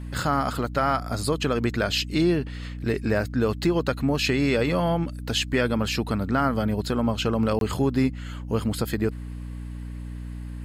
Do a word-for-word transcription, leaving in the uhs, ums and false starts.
איך ההחלטה הזאת של הריבית להשאיר, להותיר אותה כמו שהיא היום, תשפיע גם על שוק הנדל"ן, ואני רוצה לומר שלום לאורי חודי, עורך מוסף ידיעות.